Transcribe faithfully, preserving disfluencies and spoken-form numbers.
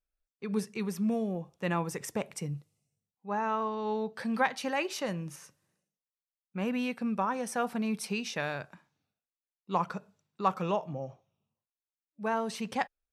It was it was more than I was expecting. Well, congratulations. Maybe you can buy yourself a new t-shirt. Like a, like a lot more. Well, she kept